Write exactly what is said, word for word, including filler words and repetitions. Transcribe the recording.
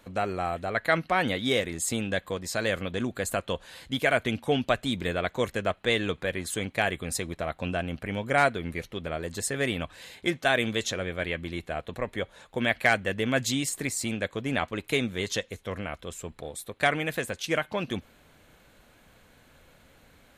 Dalla, dalla campagna. Ieri il sindaco di Salerno De Luca è stato dichiarato incompatibile dalla Corte d'Appello per il suo incarico in seguito alla condanna in primo grado in virtù della legge Severino. Il T A R invece l'aveva riabilitato, proprio come accadde a De Magistris, sindaco di Napoli, che invece è tornato al suo posto. Carmine Festa, ci racconti un